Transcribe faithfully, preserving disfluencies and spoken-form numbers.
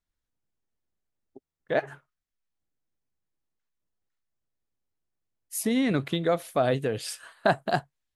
Quer? Sim, no King of Fighters.